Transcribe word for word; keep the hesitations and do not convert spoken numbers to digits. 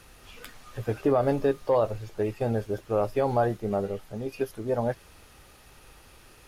Efectivamente, todas las expediciones de exploración marítima de los fenicios tuvieron este